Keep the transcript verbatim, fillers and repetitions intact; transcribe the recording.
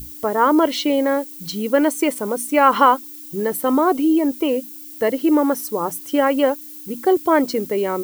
परामर्शेन जीवनस्य समस्याः न समाधीयन्ते तर्हि मम स्वास्थ्याय विकल्पान् चिन्तयामि।